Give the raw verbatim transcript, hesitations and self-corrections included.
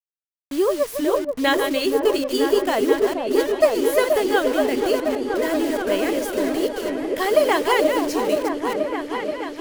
యూఎస్లో నా స్నేహితుడి ఈవీ కారు ఎంత నిశ్శబ్దంగా ఉంటుందంటే దానిలో ప్రయాణిస్తుంటే కలలాగా అనిపించింది.